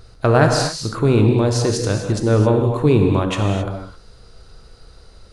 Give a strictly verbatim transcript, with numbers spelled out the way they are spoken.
Alas, the queen, my sister, is no longer queen, my child.